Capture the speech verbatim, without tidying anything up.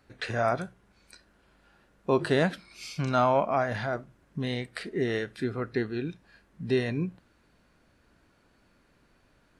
here. Okay, now I have make a pivot table. Then